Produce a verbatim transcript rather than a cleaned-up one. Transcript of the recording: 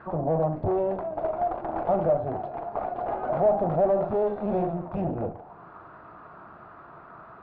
Volonté engagée. Votre volonté irréductible.